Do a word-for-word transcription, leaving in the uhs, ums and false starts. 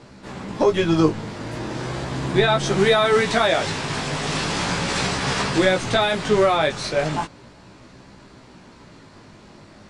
How do you do? We are, we are retired. We have time to ride. Um.